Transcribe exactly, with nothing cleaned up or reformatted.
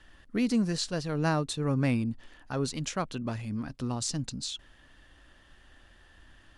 Reading this letter aloud to Romain, I was interrupted by him at the last sentence.